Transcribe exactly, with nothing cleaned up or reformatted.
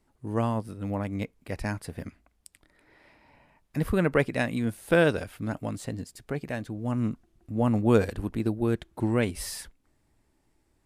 rather than what I can get, get out of him. And if we're going to break it down even further from that one sentence, to break it down to one, one word would be the word grace.